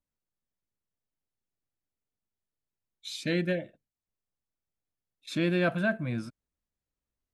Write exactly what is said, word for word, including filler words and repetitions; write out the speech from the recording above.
Şeyde şeyde yapacak mıyız?